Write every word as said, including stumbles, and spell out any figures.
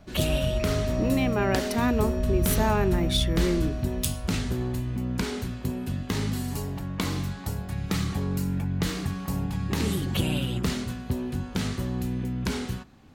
Nne mara tano ni sawa na ishirini.